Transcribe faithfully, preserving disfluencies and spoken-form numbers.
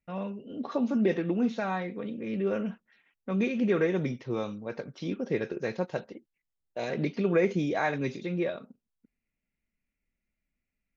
nó cũng không phân biệt được đúng hay sai, có những cái đứa nó, nó nghĩ cái điều đấy là bình thường và thậm chí có thể là tự giải thoát thật ý. Đấy, đến cái lúc đấy thì ai là người chịu trách nhiệm?